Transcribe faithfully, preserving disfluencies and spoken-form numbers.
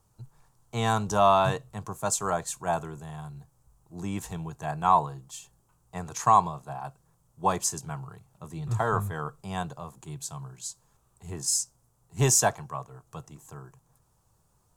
And uh, and Professor X, rather than leave him with that knowledge and the trauma of that, wipes his memory of the entire mm-hmm. affair and of Gabe Summers, his his second brother, but the third.